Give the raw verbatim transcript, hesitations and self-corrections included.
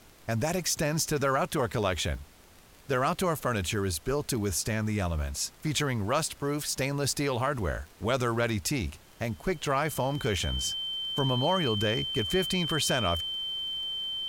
And that extends to their outdoor collection. Their outdoor furniture is built to withstand the elements, featuring rust-proof stainless steel hardware, weather-ready teak, and quick-dry foam cushions. For Memorial Day, get fifteen percent off